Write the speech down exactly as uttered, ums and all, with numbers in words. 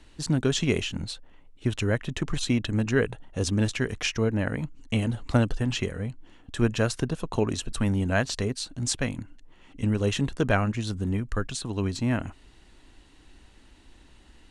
These negotiations, he was directed to proceed to Madrid as Minister Extraordinary and Plenipotentiary to adjust the difficulties between the United States and Spain in relation to the boundaries of the new purchase of Louisiana.